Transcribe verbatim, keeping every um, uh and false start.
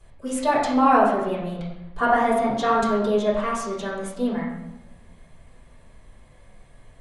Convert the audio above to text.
We start tomorrow for Viamede. Papa has sent John to engage a passage on the steamer.